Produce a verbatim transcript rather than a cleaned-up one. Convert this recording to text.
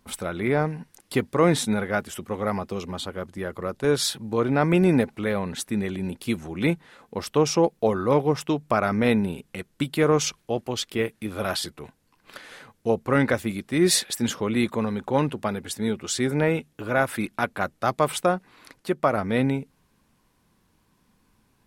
Αυστραλία και πρώην συνεργάτης του προγράμματός μας, αγαπητοί ακροατές, μπορεί να μην είναι πλέον στην Ελληνική Βουλή, ωστόσο ο λόγος του παραμένει επίκαιρος όπως και η δράση του. Ο πρώην καθηγητής στην Σχολή Οικονομικών του Πανεπιστημίου του Σίδνεϊ γράφει ακατάπαυστα και παραμένει